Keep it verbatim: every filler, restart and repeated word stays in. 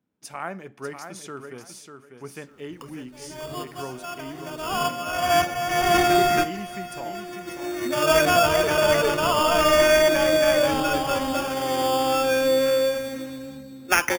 Time it breaks, Time the, surface, it breaks the surface, within eight weeks, it grows eight, eighty feet tall. Like a